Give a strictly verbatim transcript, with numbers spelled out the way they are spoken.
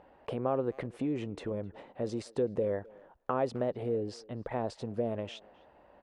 came out of the confusion to him as he stood there. Eyes met his and passed and vanished.